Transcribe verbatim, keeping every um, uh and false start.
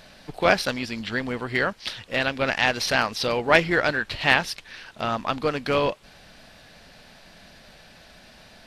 request. I'm using Dreamweaver here, and I'm going to add a sound. So right here under Task, um, I'm going to go